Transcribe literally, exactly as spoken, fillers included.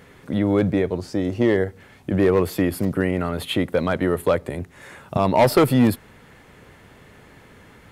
You would be able to see here, you'd be able to see some green on his cheek that might be reflecting. Um, also, if you use